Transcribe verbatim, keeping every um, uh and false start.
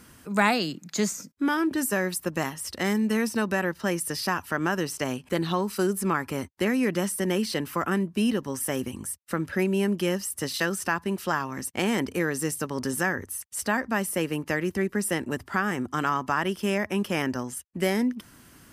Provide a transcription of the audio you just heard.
Right. Just Mom deserves the best, and there's no better place to shop for Mother's Day than Whole Foods Market. They're your destination for unbeatable savings, from premium gifts to show-stopping flowers and irresistible desserts. Start by saving thirty-three percent with Prime on all body care and candles. Then